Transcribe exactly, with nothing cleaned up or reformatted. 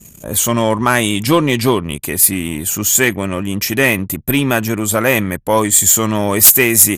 Sono ormai giorni e giorni che si susseguono gli incidenti, prima a Gerusalemme, poi si sono estesi